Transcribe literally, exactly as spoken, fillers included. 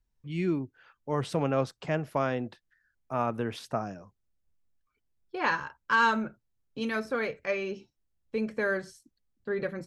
you or someone else can find uh, their style? Yeah. Um, you know, so I, I think there's three different